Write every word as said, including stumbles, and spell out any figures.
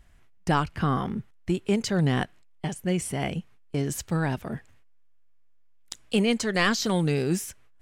dot com. The internet, as they say, is forever. In international news,